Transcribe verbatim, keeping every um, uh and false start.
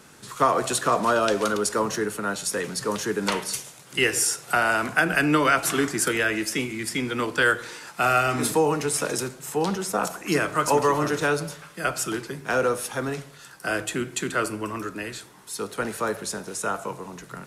It just caught my eye when I was going through the financial statements, going through the notes. Yes, um, and, and no, absolutely. So yeah, you've seen you've seen the note there. Um, four hundred. Is it four hundred staff? Yeah, approximately over a hundred thousand. Yeah, absolutely. Out of how many? Uh, two two thousand one hundred and eight. So twenty five percent of staff over a hundred grand.